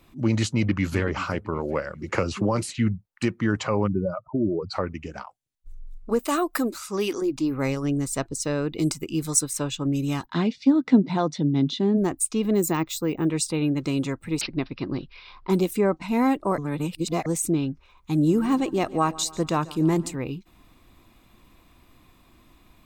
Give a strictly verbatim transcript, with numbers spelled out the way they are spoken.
we just need to be very hyper aware, because once you dip your toe into that pool, it's hard to get out. Without completely derailing this episode into the evils of social media, I feel compelled to mention that Stephen is actually understating the danger pretty significantly. And if you're a parent or listening and you haven't yet watched the documentary,